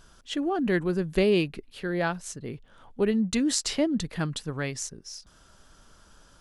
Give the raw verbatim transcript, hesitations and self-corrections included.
She wondered with a vague curiosity what induced him to come to the races.